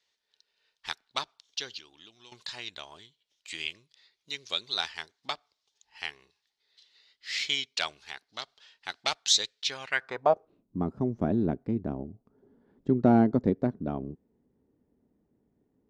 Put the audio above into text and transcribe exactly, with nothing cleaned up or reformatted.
Hạt bắp cho dù luôn luôn thay đổi, chuyển, nhưng vẫn là hạt bắp, hằng. Khi trồng hạt bắp, hạt bắp sẽ cho ra cây bắp mà không phải là cây đậu. Chúng ta có thể tác động